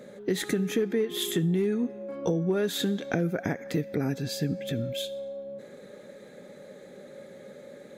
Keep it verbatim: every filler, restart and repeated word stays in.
This contributes to new or worsened overactive bladder symptoms.